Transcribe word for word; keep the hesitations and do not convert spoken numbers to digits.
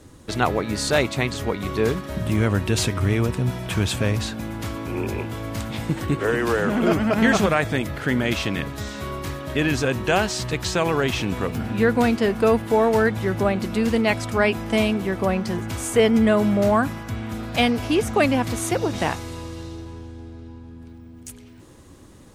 It's not what you say, change is what you do. Do you ever disagree with him to his face? Mm. Very rare. Here's what I think cremation is. It is a dust acceleration program. You're going to go forward. You're going to do the next right thing. You're going to sin no more. And he's going to have to sit with that.